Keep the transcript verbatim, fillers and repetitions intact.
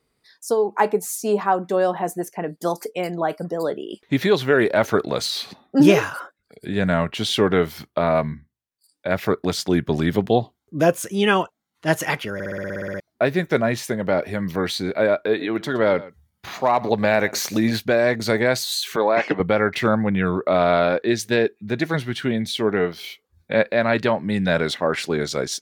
So I could see how Doyle has this kind of built-in likability. He feels very effortless. Mm-hmm. Yeah. You know, just sort of um, effortlessly believable. That's, you know, that's accurate. I think the nice thing about him versus, uh, it would talk about problematic sleazebags, I guess, for lack of a better term, when you're, uh, is that the difference between sort of, and I don't mean that as harshly as I,